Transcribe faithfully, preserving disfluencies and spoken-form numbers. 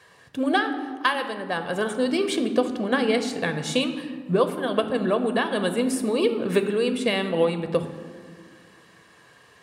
תמונה על הבן אדם. אז אנחנו יודעים שמתוך תמונה יש לאנשים באופן הרבה פעמים לא מודע רמזים סמויים וגלויים שהם רואים בתוך